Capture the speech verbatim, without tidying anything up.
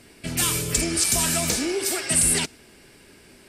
Who's follow who's with the